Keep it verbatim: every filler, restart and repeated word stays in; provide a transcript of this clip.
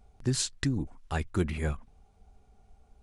This too I could hear.